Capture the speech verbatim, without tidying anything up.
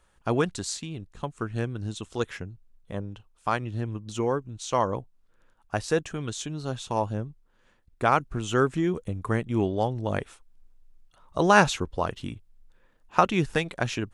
I went to see and comfort him in his affliction, and, finding him absorbed in sorrow, I said to him as soon as I saw him, 'God preserve you and grant you a long life.' 'Alas!' replied he, 'how do you think I should have